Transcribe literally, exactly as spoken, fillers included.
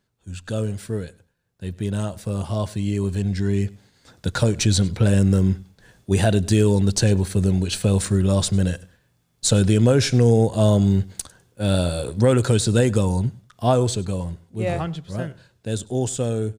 who's going through it. They've been out for half a year with injury. The coach isn't playing them. We had a deal on the table for them which fell through last minute. So the emotional um, uh, roller coaster they go on, I also go on with yeah. them, one hundred percent. Right? There's also